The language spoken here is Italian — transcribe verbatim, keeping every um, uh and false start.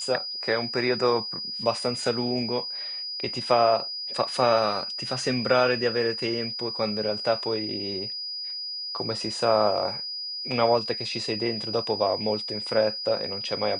che è un periodo pr- abbastanza lungo, che ti fa, fa- fa- ti fa sembrare di avere tempo, quando in realtà poi, come si sa, una volta che ci sei dentro, dopo va molto in fretta e non c'è mai